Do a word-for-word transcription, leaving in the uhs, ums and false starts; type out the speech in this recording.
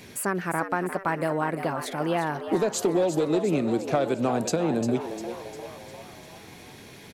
Pesan harapan kepada warga Australia. Well, that's the world we're living in with COVID nineteen and we